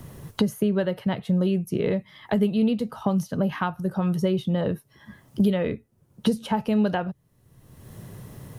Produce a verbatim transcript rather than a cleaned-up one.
just see where the connection leads you. I think you need to constantly have the conversation of, you know, just check in with them.